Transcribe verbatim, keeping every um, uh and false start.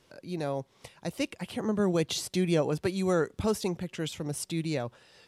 you know, I think, I can't remember which studio it was, but you were posting pictures from a studio.